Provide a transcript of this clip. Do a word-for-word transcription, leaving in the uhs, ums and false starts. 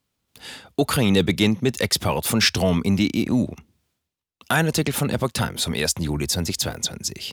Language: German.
Ukraine beginnt mit Export von Strom in die E U. Ein Artikel von Epoch Times vom ersten Juli zweitausendzweiundzwanzig.